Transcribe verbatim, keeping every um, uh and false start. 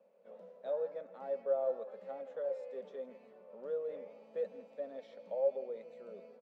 Elegant eyebrow with the contrast stitching, really fit and finish all the way through.